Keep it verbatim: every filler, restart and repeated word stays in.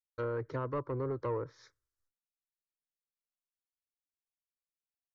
euh, Kaaba pendant le tawaf.